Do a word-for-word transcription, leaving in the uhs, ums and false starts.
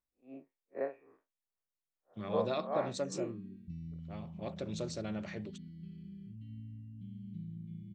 ما هو ده اكتر مسلسل. اه، هو اكتر مسلسل انا بحبه.